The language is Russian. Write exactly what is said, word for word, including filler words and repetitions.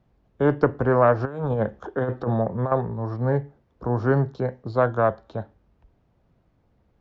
Это приложение, к этому нам нужны пружинки-загадки.